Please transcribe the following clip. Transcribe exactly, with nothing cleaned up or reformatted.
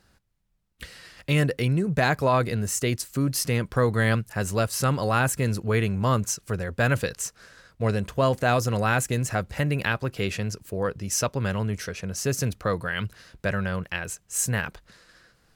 And a new backlog in the state's food stamp program has left some Alaskans waiting months for their benefits. More than twelve thousand Alaskans have pending applications for the Supplemental Nutrition Assistance Program, better known as SNAP.